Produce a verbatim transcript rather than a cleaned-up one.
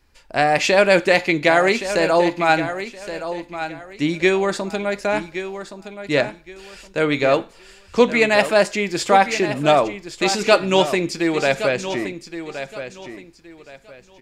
Uh, shout out Deccan Gary, uh, said old man, Gary, said old man Digu or something like that. Digu or something like yeah. that. Yeah, there we go. Could there be an F S G distraction. F S G no, distraction. This has got nothing no. to do with F S G. Nothing to do with F S G.